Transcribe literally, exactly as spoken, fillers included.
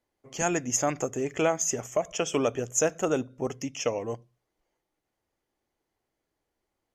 Il parrocchiale di Santa Tecla si affaccia sulla piazzetta del porticciolo.